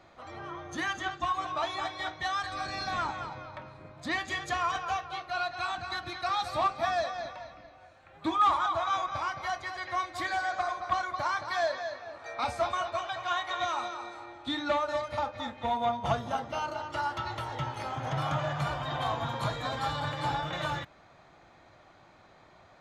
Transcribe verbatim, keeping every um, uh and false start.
जे जे पवन भैया के प्यार करेला, जे जे चाहता कि कराकाट के विकास होके, दोनों हाथवा उठा के जे जे कम छिले बा ऊपर उठा के आ समर्थन में कहे के बा कि लड़े खातिर पवन भैया कराकाट, लड़े खातिर पवन भैया कराकाट।